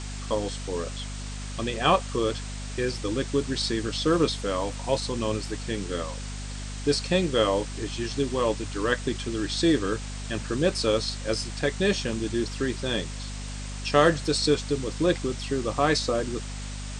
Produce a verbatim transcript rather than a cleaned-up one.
calls for it. On the output is the liquid receiver service valve, also known as the king valve. This king valve is usually welded directly to the receiver and permits us, as the technician, to do three things. Charge the system with liquid through the high side with